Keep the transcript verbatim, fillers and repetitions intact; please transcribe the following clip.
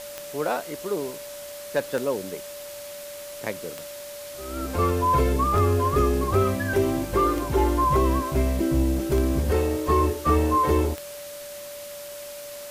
కూడా ఇప్పుడు చర్చల్లో ఉంది. Thank you.